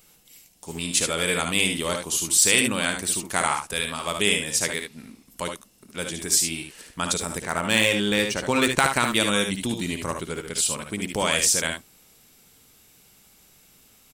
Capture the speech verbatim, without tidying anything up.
cominci ad avere la meglio, ecco, sul senno e anche sul carattere, ma va bene, sai che poi la gente si mangia tante caramelle, cioè con l'età cambiano le abitudini proprio delle persone, quindi può essere